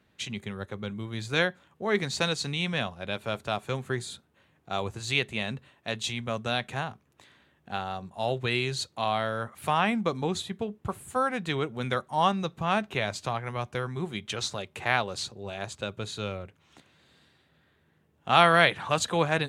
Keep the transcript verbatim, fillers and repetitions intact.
You can recommend movies there, or you can send us an email at f f dot film freaks uh, with a Z at the end at gmail dot com. Um, all ways are fine, but most people prefer to do it when they're on the podcast talking about their movie, just like Callus last episode. All right, let's go ahead